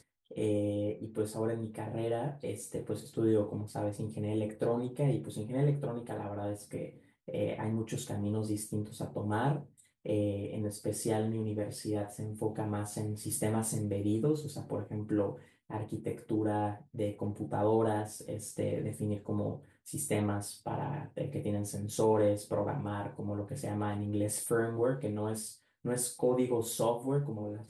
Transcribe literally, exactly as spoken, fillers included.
Eh, y pues ahora en mi carrera, este, pues estudio, como sabes, ingeniería electrónica y pues ingeniería electrónica la verdad es que eh, hay muchos caminos distintos a tomar. Eh, en especial mi universidad se enfoca más en sistemas embedidos, o sea, por ejemplo, arquitectura de computadoras, este, definir como sistemas para, eh, que tienen sensores, programar como lo que se llama en inglés firmware, que no es, no es código software como las